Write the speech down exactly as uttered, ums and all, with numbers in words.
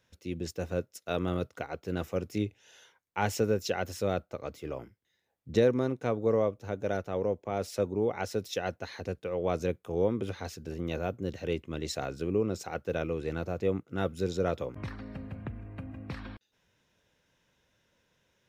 ብዝተፈጸመ መጥቃዕቲ ነፈርቲ ዓሰርተ ትሽዓተ ሰባት ተቐቲሎም ጀርመን ካብ ጎረባብቲ ሃገራት ኣውሮፓ ሰግሩ ዓሰርተ ትሽዓተ ሓተት ዕቑባ ዝርከቦም ብዙሓት ስደተኛታት ንድሕሪት መሊሳ ዝብሉ ነሰዓት ተዳለው ዜናታት እዮም ናብ ዝርዝራቶም